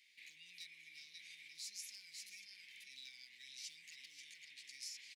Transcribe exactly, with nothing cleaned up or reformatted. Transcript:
común denominador, pues está usted en la religión católica, pues que es